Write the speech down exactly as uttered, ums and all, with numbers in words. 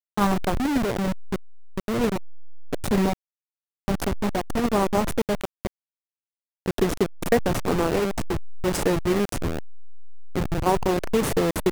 en famille, on peut seulement certaines personnes vont avoir ces réflexions. Et que si vous faites à ce moment-là, vous recevez, vous rencontrez ce, ces